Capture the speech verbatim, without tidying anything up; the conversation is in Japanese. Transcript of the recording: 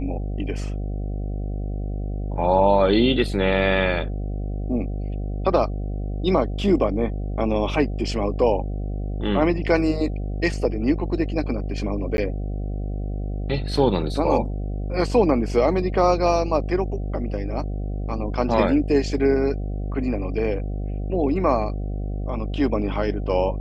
もいいです。ああ、いいですね。うん。ただ、今、キューバね、あの、入ってしまうと、アメうん。リカにエスタで入国できなくなってしまうので、え、そうなんですか？なの、えそうなんですよ。アメリカが、まあ、テロ国家みたいな、あの、感じではい。認定してる国なので、もう今、あの、キューバに入ると、